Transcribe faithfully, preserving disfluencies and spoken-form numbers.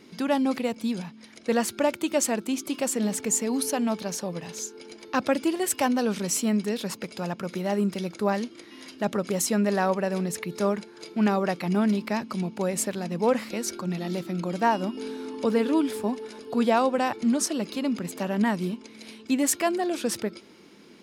Escritura no creativa, de las prácticas artísticas en las que se usan otras obras. A partir de escándalos recientes respecto a la propiedad intelectual, la apropiación de la obra de un escritor, una obra canónica, como puede ser la de Borges, con el Aleph engordado, o de Rulfo, cuya obra no se la quieren prestar a nadie, y de escándalos respecto